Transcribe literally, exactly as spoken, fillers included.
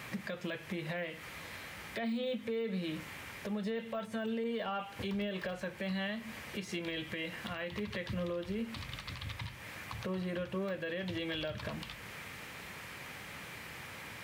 दिक्कत लगती है कहीं पे भी तो मुझे पर्सनली आप ईमेल कर सकते हैं इस ईमेल पे I T technology to zero two at the rate ji mail dot com.